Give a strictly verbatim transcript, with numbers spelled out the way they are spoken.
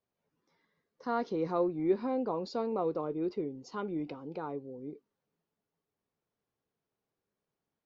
他其後與香港商貿代表團參與簡介會